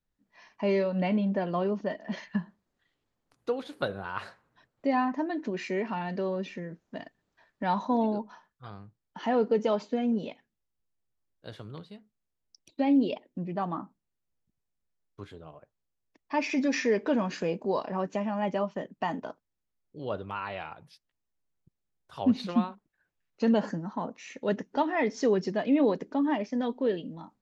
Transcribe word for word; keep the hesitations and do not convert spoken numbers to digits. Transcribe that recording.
还有南宁的老友粉。都是粉啊。对啊，他们主食好像都是粉，然那个，后嗯，还有一个叫酸野，呃，什么东西？酸野你知道吗？不知道哎。它是就是各种水果，然后加上辣椒粉拌的，我的妈呀，好吃吗？真的很好吃。我刚开始去，我觉得，因为我刚开始先到桂林嘛。